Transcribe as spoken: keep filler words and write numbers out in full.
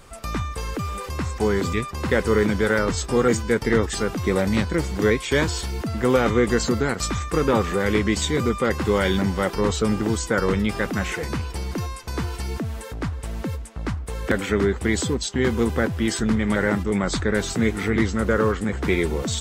В поезде, который набирал скорость до трёхсот километров в час, главы государств продолжали беседу по актуальным вопросам двусторонних отношений. Также в их присутствии был подписан меморандум о скоростных железнодорожных перевозках.